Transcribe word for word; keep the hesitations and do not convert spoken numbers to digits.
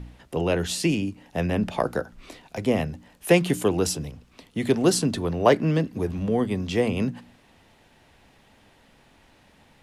the letter C, and then Parker. Again, thank you for listening. You can listen to Enlightenment with Morgan Jane